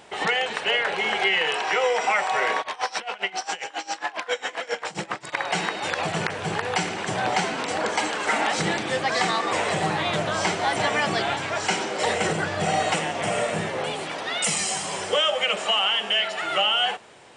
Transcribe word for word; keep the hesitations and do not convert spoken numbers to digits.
Friends, there he is, Joe Harford, seventy-six. Feels like your mom was Well, we're going to find next ride.